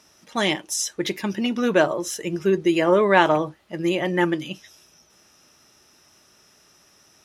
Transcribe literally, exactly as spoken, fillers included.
Plants which accompany bluebells include the yellow rattle and the anemone.